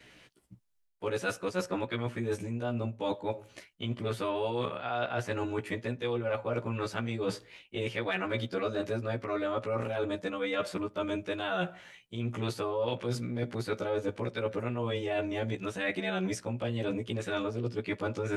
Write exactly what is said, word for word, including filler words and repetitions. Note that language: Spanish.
Por esas cosas como que me fui deslindando un poco. Incluso a- hace no mucho intenté volver a jugar con unos amigos y dije, bueno, me quito los lentes, no hay problema, pero realmente no veía absolutamente nada. Incluso pues me puse otra vez de portero, pero no veía ni a mí, no sabía quién eran mis compañeros ni quiénes eran los del otro equipo, entonces